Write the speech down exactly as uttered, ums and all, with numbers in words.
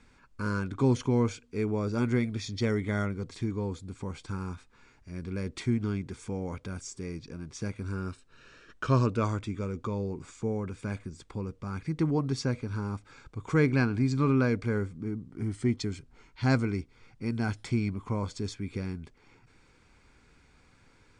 And the goal scorers, it was Andrew English and Jerry Garland got the two goals in the first half. Uh, they led two nine to four at that stage. And in the second half, Cathal Doherty got a goal for the Fechins to pull it back. I think they won the second half. But Craig Lennon, he's another Louth player who, who features heavily in that team across this weekend.